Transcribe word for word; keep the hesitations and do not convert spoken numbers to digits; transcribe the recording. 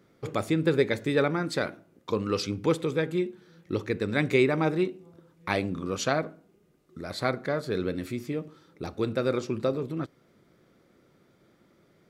Los pacientes de Castilla-La Mancha, con los impuestos de aquí, los que tendrán que ir a Madrid a engrosar las arcas, el beneficio, la cuenta de resultados de una...